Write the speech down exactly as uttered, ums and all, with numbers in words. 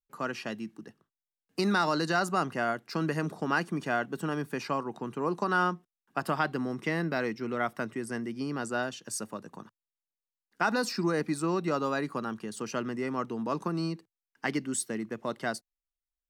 کار شدید بوده. این مقاله جذبم کرد چون بهم کمک میکرد بتونم این فشار رو کنترل کنم و تا حد ممکن برای جلو رفتن توی زندگیم ازش استفاده کنم. قبل از شروع اپیزود یادآوری کنم که سوشال مدیای ما رو دنبال کنید. اگه دوست دارید به پادکست